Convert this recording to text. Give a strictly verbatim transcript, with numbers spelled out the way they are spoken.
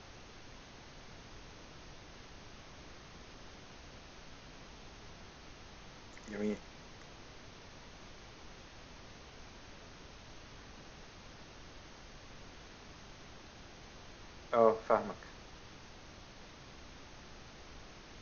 جميل. اه فاهمك.